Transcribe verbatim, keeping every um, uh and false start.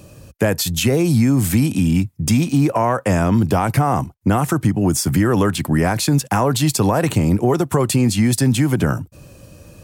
That's J U V E D E R M dot com. Not for people with severe allergic reactions, allergies to lidocaine, or the proteins used in Juvederm.